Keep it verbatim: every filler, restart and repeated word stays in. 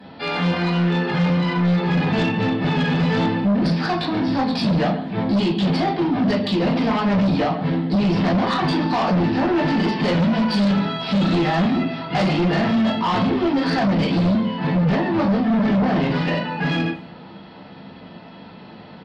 نسخة صوتية لكتاب المذكرات العربية لسماحة القائد الثورة الإسلامية في إيران الإمام علي الخامنئي دام ظل الوارث.